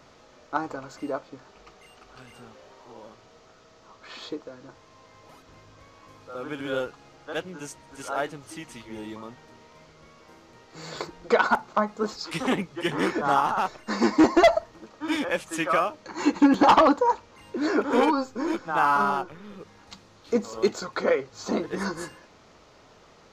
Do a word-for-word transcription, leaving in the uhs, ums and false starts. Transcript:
Alter, was geht ab hier? Alter, boah. Oh shit, Alter. Da wird wieder... Wetten, das, das Item zieht sich wieder jemand. God, fuck das Spiel. Na. F C K? Lauter? Who's? Na. It's, it's okay. Say